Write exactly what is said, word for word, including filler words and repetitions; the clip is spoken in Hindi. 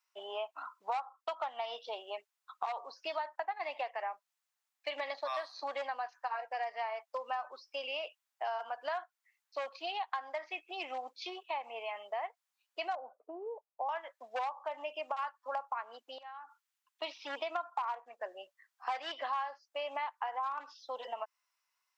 चाहिए, वॉक तो करना ही चाहिए। और उसके बाद पता मैंने क्या करा, फिर मैंने सोचा सूर्य नमस्कार करा जाए, तो मैं उसके लिए आ, मतलब सोचिए अंदर से इतनी रुचि है मेरे अंदर कि मैं उठी और वॉक करने के बाद थोड़ा पानी पिया, फिर सीधे मैं पार्क निकल गई। हरी घास पे मैं आराम से सूर्य नमस्कार